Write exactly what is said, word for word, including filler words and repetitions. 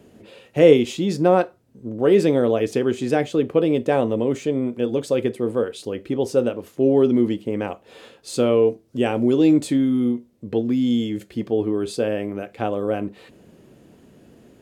hey, she's not raising her lightsaber, she's actually putting it down. The motion, it looks like it's reversed. Like, people said that before the movie came out. So, yeah, I'm willing to believe people who are saying that Kylo Ren